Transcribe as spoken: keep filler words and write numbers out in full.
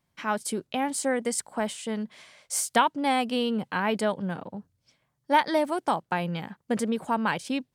How to answer this question? Stop nagging. I don't know. และ level ต่อไปเนี่ยมันจะมีความหมายที่